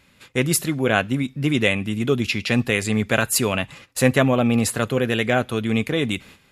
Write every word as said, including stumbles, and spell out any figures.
e distribuirà div- dividendi di dodici centesimi per azione. Sentiamo l'amministratore delegato di Unicredit,